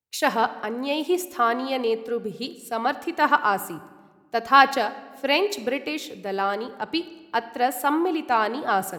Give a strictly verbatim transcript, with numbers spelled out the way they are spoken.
सः अन्यैः स्थानीयनेतृभिः समर्थितः आसीत्, तथा च फ्रेञ्च् ब्रिटिश् दलानि अपि अत्र सम्मिलितानि आसन्।